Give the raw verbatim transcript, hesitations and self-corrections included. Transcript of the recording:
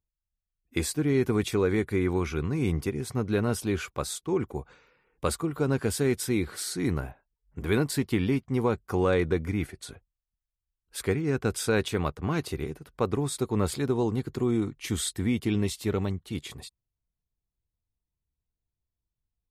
История этого человека и его жены интересна для нас лишь постольку, поскольку она касается их сына, двенадцатилетнего Клайда Гриффитса. Скорее от отца, чем от матери, этот подросток унаследовал некоторую чувствительность и романтичность.